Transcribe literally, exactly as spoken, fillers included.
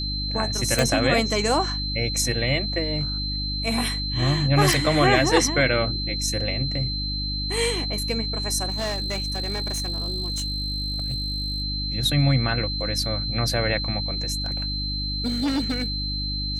cuatrocientos noventa y dos. Excelente. No, yo no sé cómo lo haces, pero excelente. Es que mis profesores de, de historia me presionaron mucho. Yo soy muy malo, por eso no sabría cómo contestarla.